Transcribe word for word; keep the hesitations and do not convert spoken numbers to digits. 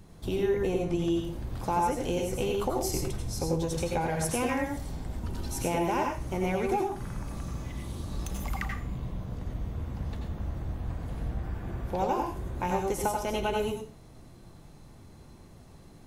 Here in the closet is a cold suit. So we'll just take out our scanner, scan that, and there we go. Voila. I hope this helps anybody